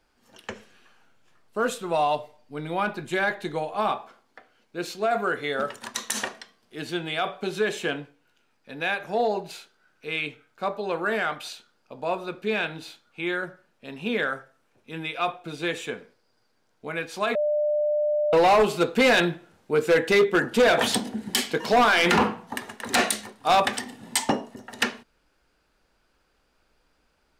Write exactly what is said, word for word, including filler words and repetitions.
First of all, when you want the jack to go up, this lever here is in the up position, and that holds a couple of ramps above the pins here and here in the up position. When it's like it allows the pin with their tapered tips to climb up